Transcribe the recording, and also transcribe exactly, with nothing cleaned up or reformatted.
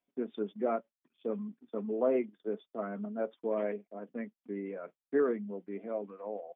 this has got some some legs this time, and that's why I think the uh, hearing will be held at all.